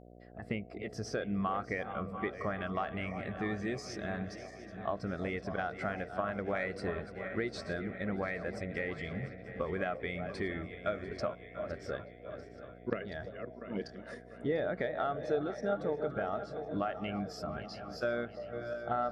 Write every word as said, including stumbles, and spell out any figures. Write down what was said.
I think it's a certain market of Bitcoin and Lightning enthusiasts, and ultimately it's about trying to find a way to reach them in a way that's engaging, but without being too over the top, let's say. Right. Yeah. Right. Yeah. Okay. Um. So let's now talk about Lightning Summit. So. Uh,